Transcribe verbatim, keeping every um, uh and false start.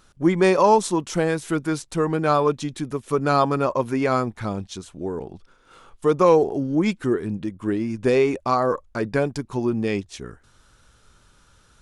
We may also transfer this terminology to the phenomena of the unconscious world, for though weaker in degree, they are identical in nature.